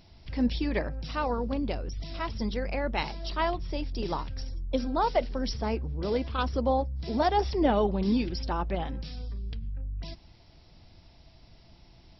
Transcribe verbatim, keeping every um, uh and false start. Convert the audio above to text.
computer, power windows, passenger airbag, child safety locks. Is love at first sight really possible? Let us know when you stop in.